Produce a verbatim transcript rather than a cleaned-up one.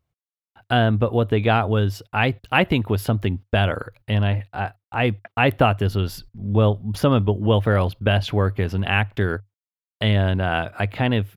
Um, but what they got was I I think was something better, and I I I, I thought this was well some of Will Ferrell's best work as an actor, and uh, I kind of